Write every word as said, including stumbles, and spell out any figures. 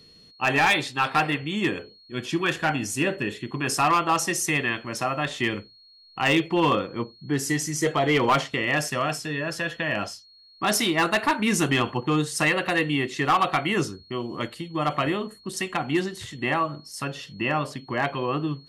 Aliás, na academia, eu tinha umas camisetas que começaram a dar C C, né? Começaram a dar cheiro. Aí, pô, eu pensei assim, separei, eu acho que é essa, eu acho, essa, eu acho que é essa. Mas assim, era da camisa mesmo, porque eu saía da academia, tirava a camisa, eu aqui em Guarapari eu fico sem camisa, de chinelo, só de chinelo, sem cueca, eu ando